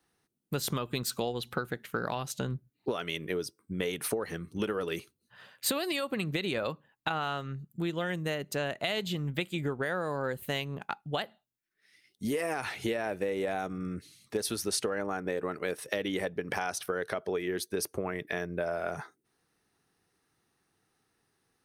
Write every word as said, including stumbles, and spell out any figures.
The smoking skull was perfect for Austin. Well, I mean, it was made for him, literally. So in the opening video, um, we learned that uh, Edge and Vicky Guerrero are a thing. What? Yeah, yeah. They um, this was the storyline they had went with. Eddie had been passed for a couple of years at this point, and uh,